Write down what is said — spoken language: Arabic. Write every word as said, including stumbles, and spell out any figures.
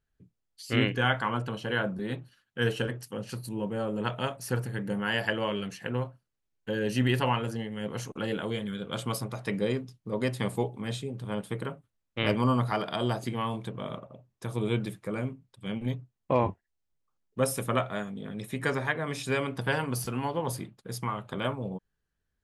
السي في امم. بتاعك، عملت مشاريع قد ايه، آه، شاركت في انشطه طلابيه ولا لا، سيرتك الجامعيه حلوه ولا مش حلوه. آه، جي بي اي طبعا لازم ما يبقاش قليل قوي، يعني ما تبقاش مثلا تحت الجيد، لو جيت فيما فوق ماشي، انت فاهم الفكره. امم. هيضمنوا انك على الاقل هتيجي معاهم تبقى تاخد وتدي في الكلام، انت فاهمني. اه. بس فلا يعني يعني في كذا حاجه مش زي ما انت فاهم، بس الموضوع بسيط، اسمع الكلام